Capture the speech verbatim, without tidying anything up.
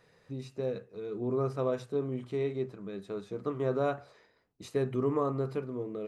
işte e, uğruna savaştığım ülkeye getirmeye çalışırdım ya da işte durumu anlatırdım onlara.